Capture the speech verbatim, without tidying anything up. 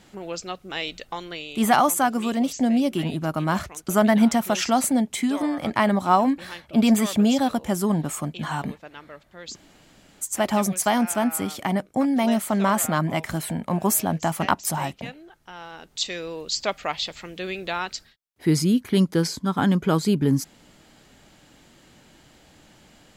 Diese Aussage wurde nicht nur mir gegenüber gemacht, sondern hinter verschlossenen Türen in einem Raum, in dem sich mehrere Personen befunden haben. zweitausendzweiundzwanzig eine Unmenge von Maßnahmen ergriffen, um Russland davon abzuhalten. Für sie klingt das nach einem plausiblen